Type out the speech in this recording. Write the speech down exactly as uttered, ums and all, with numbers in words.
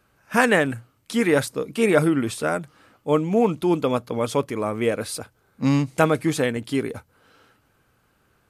hänen kirjasto, kirjahyllyssään on mun Tuntemattoman sotilaan vieressä mm. tämä kyseinen kirja.